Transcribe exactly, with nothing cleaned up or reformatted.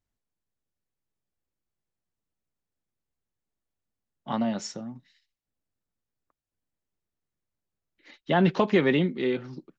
Anayasa. Yani kopya vereyim. E,